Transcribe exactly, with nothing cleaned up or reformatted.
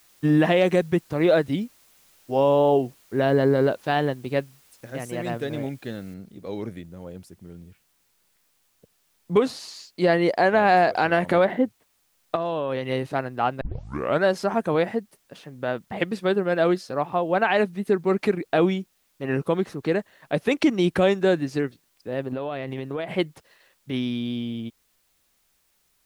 اللي هي جت بالطريقه دي. واو، لا لا لا لا فعلا بجد. تحس يعني مين انا تاني م- ممكن يبقى worthy ان هو يمسك ميولنير؟ بس يعني لو انا هنفكر فيها انا بعمق. كواحد، اه يعني فعلا ده عندك. انا الصراحه كواحد عشان ب- بحب سبايدر مان قوي الصراحه، وانا عارف بيتر باركر قوي من الكوميكس وكده. I think ان he kinda deserves it. فاهم اللي هو يعني من واحد بي